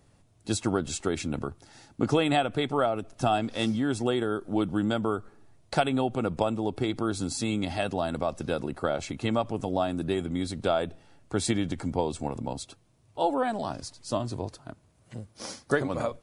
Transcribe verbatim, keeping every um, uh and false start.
Just a registration number. McLean had a paper out at the time, and years later would remember cutting open a bundle of papers and seeing a headline about the deadly crash. He came up with a line the day the music died, proceeded to compose one of the most overanalyzed songs of all time. Great one, though.